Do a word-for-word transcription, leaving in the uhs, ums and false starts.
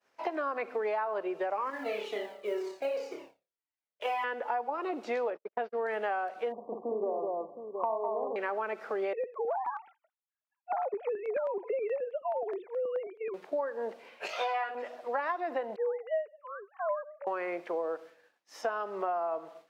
economic reality that our nation is facing. And I want to do it because we're in an institute of Halloween. I want to create because you know data is always really important. And rather than doing it on PowerPoint or some uh,